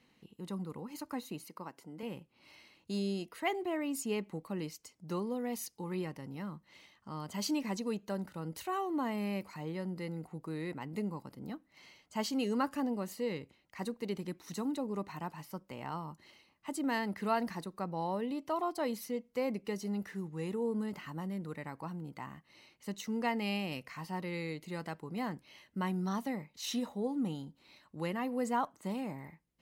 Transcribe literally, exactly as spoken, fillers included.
이 정도로 해석할 수 있을 것 같은데 이 Cranberries의 보컬리스트 Dolores O'Riordan이요. 어, 자신이 가지고 있던 그런 트라우마에 관련된 곡을 만든 거거든요. 자신이 음악하는 것을 가족들이 되게 부정적으로 바라봤었대요. 하지만 그러한 가족과 멀리 떨어져 있을 때 느껴지는 그 외로움을 담아낸 노래라고 합니다. 그래서 중간에 가사를 들여다보면 My mother, she hold me when I was out there.